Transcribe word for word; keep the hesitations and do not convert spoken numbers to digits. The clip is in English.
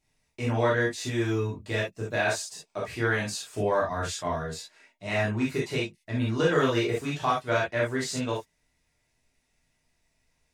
in order to get the best appearance for our scars. And we could take, I mean, literally, if we talked about every single